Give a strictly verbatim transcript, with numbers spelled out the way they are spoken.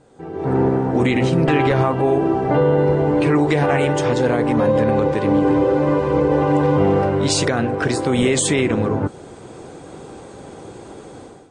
우리를 힘들게 하고 결국에 하나님 좌절하게 만드는 것들입니다. 이 시간 그리스도 예수의 이름으로